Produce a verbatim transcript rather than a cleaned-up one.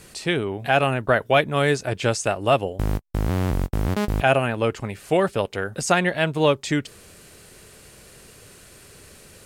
Two, add on a bright white noise at just that level. Add on a low twenty-four filter. Assign your envelope to